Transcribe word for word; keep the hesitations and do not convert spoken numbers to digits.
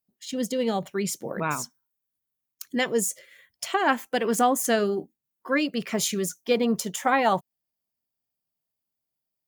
She was doing all three sports. Wow. And that was tough, but it was also great because she was getting to try all.